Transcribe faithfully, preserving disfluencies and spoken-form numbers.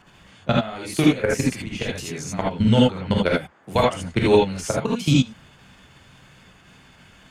История российской печати знала много-много важных переломных событий.